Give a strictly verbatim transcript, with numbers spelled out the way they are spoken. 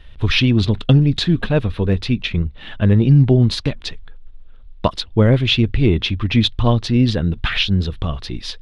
for she was not only too clever for their teaching and an inborn sceptic, but wherever she appeared she produced parties and the passions of parties.